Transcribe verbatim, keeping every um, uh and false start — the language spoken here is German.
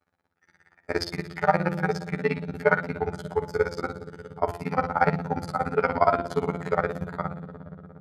Es gibt keine festgelegten Fertigungsprozesse, auf die man ein ums andere Mal zurückgreifen kann.